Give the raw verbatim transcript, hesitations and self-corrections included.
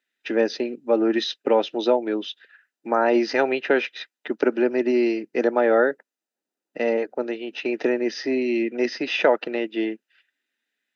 tivessem valores próximos aos meus. Mas realmente eu acho que, que o problema ele, ele é maior é, quando a gente entra nesse, nesse choque, né, de,